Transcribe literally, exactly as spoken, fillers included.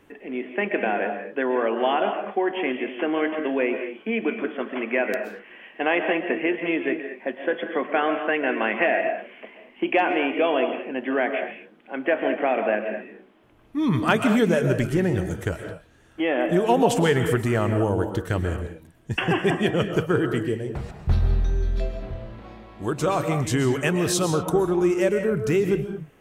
and you think about it, there were a lot of chord changes similar to the way he would put something together. And I think that his music had such a profound thing on my head. He got me going in a direction. I'm definitely proud of that. Hmm, I can hear that in the beginning of the cut. Yeah. You're almost waiting for Dionne Warwick to come in. You know, at the very beginning. We're talking to Endless Summer Quarterly editor David